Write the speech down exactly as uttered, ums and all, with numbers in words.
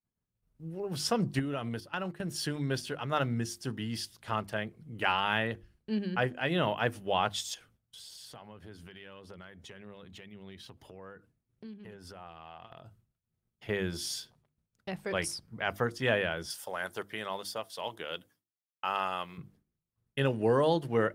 some dude on Mister I don't consume Mister I'm not a Mister Beast content guy. Mm-hmm. I, I, you know, I've watched some of his videos, and I genuinely, genuinely support mm-hmm. his, uh, his efforts. Like efforts. Yeah, yeah, his philanthropy and all this stuff. It's all good. Um, in a world where